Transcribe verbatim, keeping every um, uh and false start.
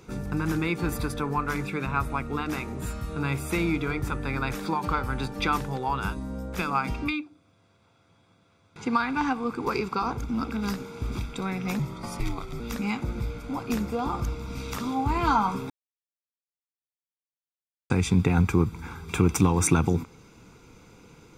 And then the Meepers just are wandering through the house like lemmings, and they see you doing something and they flock over and just jump all on it. They're like, meep. Do you mind if I have a look at what you've got? I'm not going to do anything. See what, yeah, what you've got. Oh, wow. Station down to, a, to its lowest level.